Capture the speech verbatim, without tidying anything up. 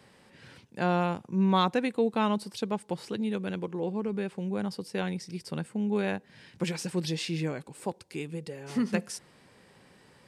Máte vykoukáno, co třeba v poslední době nebo dlouhodobě funguje na sociálních sítích, co nefunguje? Protože se furt řeší, že jo, jako fotky, videa, text.